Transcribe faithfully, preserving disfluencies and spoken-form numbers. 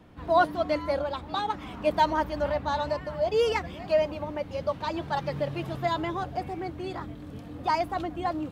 Pozo del Cerro de las Pavas, que estamos haciendo reparación de tuberías, que venimos metiendo caños para que el servicio sea mejor. Esa es mentira. Ya esa mentira ni